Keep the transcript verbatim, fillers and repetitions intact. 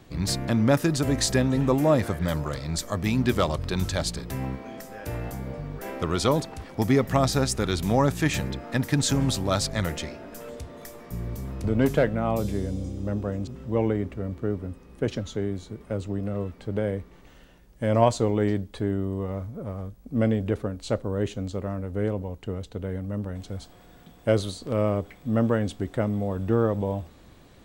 and methods of extending the life of membranes are being developed and tested. The result will be a process that is more efficient and consumes less energy. The new technology in membranes will lead to improved efficiencies as we know today, and also lead to uh, uh, many different separations that aren't available to us today in membranes. As, as uh, membranes become more durable